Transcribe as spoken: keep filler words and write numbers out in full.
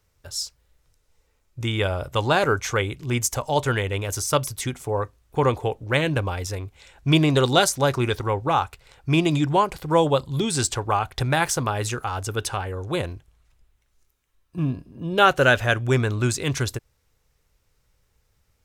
The, uh, the latter trait leads to alternating as a substitute for quote-unquote randomizing, meaning they're less likely to throw rock, meaning you'd want to throw what loses to rock to maximize your odds of a tie or win. N- not that I've had women lose interest in